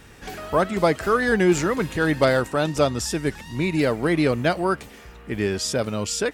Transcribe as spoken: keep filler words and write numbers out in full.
Brought to you by Courier Newsroom and carried by our friends on the Civic Media Radio Network. It is seven oh six.